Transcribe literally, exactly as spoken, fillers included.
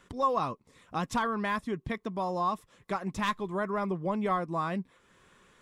blowout. Uh, Tyrann Mathieu had picked the ball off, gotten tackled right around the one-yard line.